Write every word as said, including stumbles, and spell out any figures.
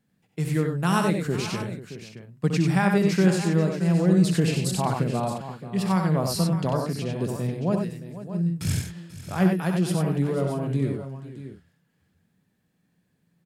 If you're not a Christian, but you have interest, you're like, man, what are these Christians talking about? You're talking about some dark agenda thing. What? I, I just want to do what I want to do.